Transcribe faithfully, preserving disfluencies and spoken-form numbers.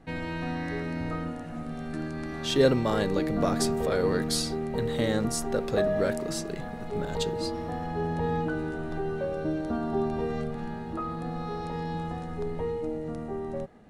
She had a mind like a box of fireworks, and hands that played recklessly with matches.